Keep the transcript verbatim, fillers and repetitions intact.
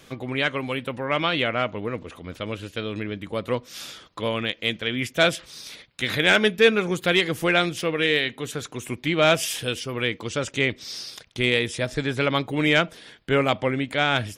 en comunidad con un bonito programa y ahora, pues bueno, pues comenzamos este dos mil veinticuatro con eh, entrevistas que generalmente nos gustaría que fueran sobre cosas constructivas, sobre cosas que, que se hace desde la mancomunidad, pero la polémica